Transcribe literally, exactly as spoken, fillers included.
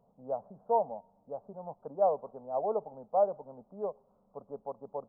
Y así somos, y así nos hemos criado, porque mi abuelo, porque mi padre, porque mi tío, porque, porque, porque